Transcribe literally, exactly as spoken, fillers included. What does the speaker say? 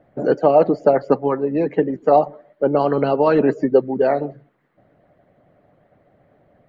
از اطاعت و سرسپردگی کلیسا به نان و نوایی رسیده بودند.